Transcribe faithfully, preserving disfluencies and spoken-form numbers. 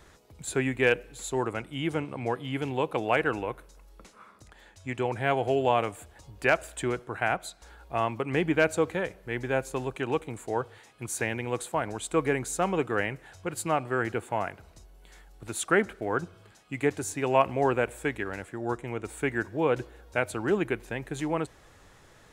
So you get sort of an even, a more even look, a lighter look. You don't have a whole lot of depth to it perhaps, um, but maybe that's okay. Maybe that's the look you're looking for, and sanding looks fine. We're still getting some of the grain, but it's not very defined. With the scraped board, you get to see a lot more of that figure, and if you're working with a figured wood, that's a really good thing because you want to